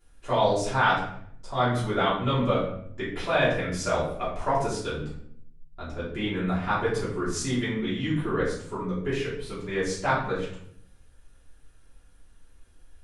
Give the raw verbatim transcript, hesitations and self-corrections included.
Charles had, times without number, declared himself a Protestant, and had been in the habit of receiving the Eucharist from the bishops of the established